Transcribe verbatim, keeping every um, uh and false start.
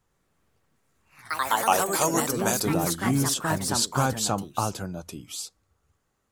I covered the methods used and described some alternatives.